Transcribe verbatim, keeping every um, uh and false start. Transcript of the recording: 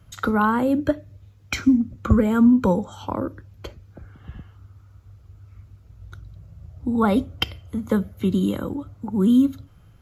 Subscribe to Brambleheart. Like the video. Leave